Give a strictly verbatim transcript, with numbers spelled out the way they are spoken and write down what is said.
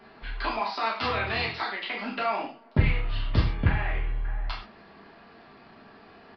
Come outside, through that name talk, I can't condone.